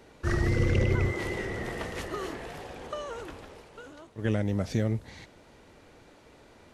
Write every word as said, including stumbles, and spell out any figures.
Porque la animación